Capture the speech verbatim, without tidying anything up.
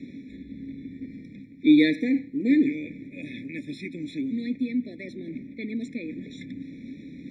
¿Y ya está? Bueno, necesito un segundo. No hay tiempo, Desmond. Tenemos que irnos.